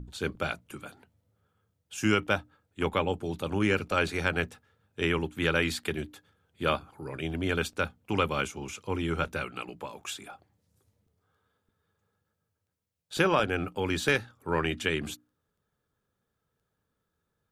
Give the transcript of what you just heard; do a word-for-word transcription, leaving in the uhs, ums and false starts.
sen päättyvän. Syöpä, joka lopulta nujertaisi hänet, ei ollut vielä iskenyt, ja Ronin mielestä tulevaisuus oli yhä täynnä lupauksia. Sellainen oli se Ronnie James.